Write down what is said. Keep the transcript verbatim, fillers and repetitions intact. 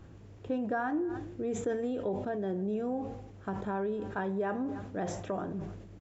Keagan recently opened a new Hati Ayam restaurant